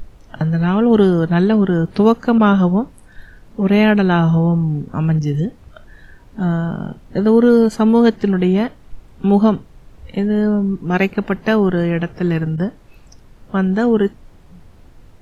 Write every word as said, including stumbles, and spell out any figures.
அந்த நாவல் ஒரு நல்ல ஒரு துவக்கமாகவும் உரையாடலாகவும் அமைஞ்சுது. இது ஒரு சமூகத்தினுடைய முகம், இது மறைக்கப்பட்ட ஒரு இடத்துல இருந்து வந்த ஒரு